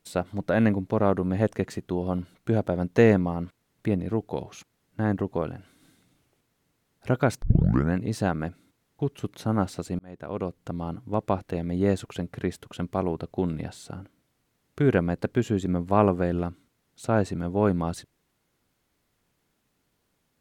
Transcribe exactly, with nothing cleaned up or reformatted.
Mutta ennen kuin poraudumme hetkeksi tuohon pyhäpäivän teemaan, pieni rukous. Näin rukoilen. Rakas Isämme, kutsut sanassasi meitä odottamaan vapahtajamme Jeesuksen Kristuksen paluuta kunniassaan. Pyydämme, että pysyisimme valveilla, saisimme voimaa